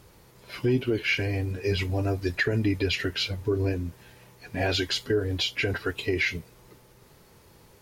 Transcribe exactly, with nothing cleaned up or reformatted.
Friedrichshain is one of the trendy districts of Berlin and has experienced gentrification.